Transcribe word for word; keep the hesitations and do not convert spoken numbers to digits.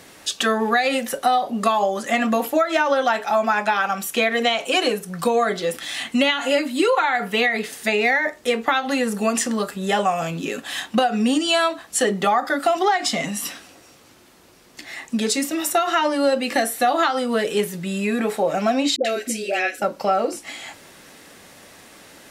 Straight up goals. And before y'all are like, oh my god, I'm scared of that, it is gorgeous. Now if you are very fair, it probably is going to look yellow on you, but medium to darker complexions, get you some So Hollywood, because So Hollywood is beautiful. And let me show it to you guys up close.